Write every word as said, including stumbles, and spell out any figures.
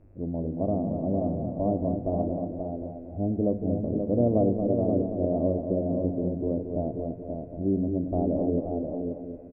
kun oli varannut ajan paikan päälle. Henkilökunta oli todella ystävällistä ja oikein oikein tuo, että viimeisen päälle oli